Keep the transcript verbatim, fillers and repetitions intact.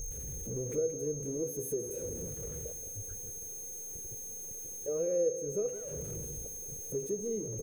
Donc là, le deuxième niveau, c'est sept. Arrête, c'est ça? Mais je t'ai dit.